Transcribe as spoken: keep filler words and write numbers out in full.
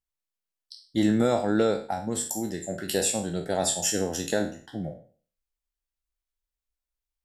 Il meurt le à Moscou des complications d'une opération chirurgicale du poumon.